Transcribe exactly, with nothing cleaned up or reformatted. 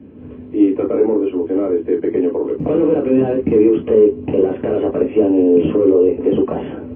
y trataremos de solucionar este pequeño problema. ¿Cuándo fue la primera vez que vio usted que las caras aparecían en el suelo de, de su casa?